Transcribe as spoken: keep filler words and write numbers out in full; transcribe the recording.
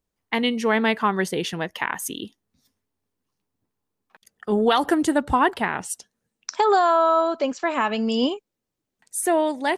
and enjoy my conversation with Cassie. Welcome to the podcast. Hello. Thanks for having me. So let's